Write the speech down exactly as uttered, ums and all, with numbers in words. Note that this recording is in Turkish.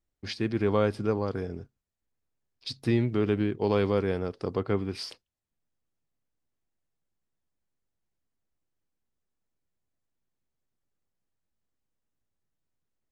İşte bir rivayeti de var yani. Ciddiyim, böyle bir olay var yani, hatta bakabilirsin.